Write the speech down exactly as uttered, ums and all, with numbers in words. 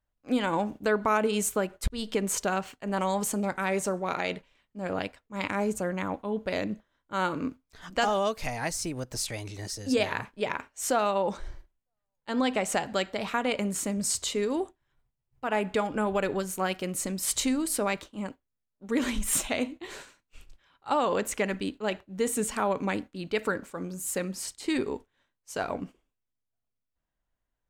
you know, their bodies like tweak and stuff. And then all of a sudden their eyes are wide and they're like, my eyes are now open. Um, that, oh, okay. I see what the strangeness is. Yeah. Now. Yeah. So, and like I said, like they had it in Sims two, but I don't know what it was like in Sims two. So I can't really say, oh, it's going to be like, this is how it might be different from Sims two. So,